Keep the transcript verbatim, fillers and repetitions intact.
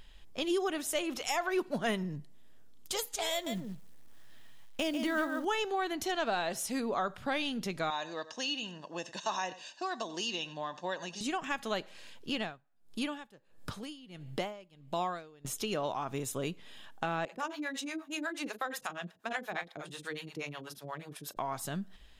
And he would have saved everyone. Just ten. And, and there are way more than ten of us who are praying to God, who are pleading with God, who are believing, more importantly, because you don't have to, like, you know, you don't have to plead and beg and borrow and steal, obviously. Uh, God hears you. He heard you the first time. Matter of fact, I was just reading Daniel this morning, which was awesome.